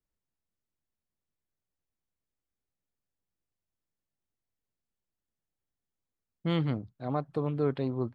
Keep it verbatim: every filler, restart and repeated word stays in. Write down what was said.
হুম হুম, আমার তো বন্ধু ওটাই বল